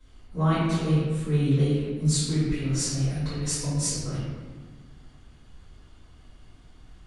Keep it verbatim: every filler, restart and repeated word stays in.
lightly, freely, unscrupulously and irresponsibly.